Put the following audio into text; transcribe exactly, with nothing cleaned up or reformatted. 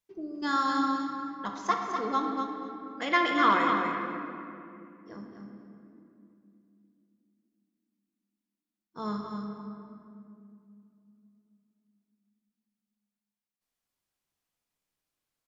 uh, đọc sách phải không? Đấy đang định hỏi. Ờ.